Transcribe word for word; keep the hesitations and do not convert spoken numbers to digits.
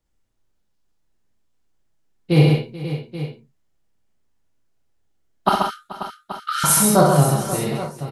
ええ、ええ、ええ。あ、あ、そうだったんですね。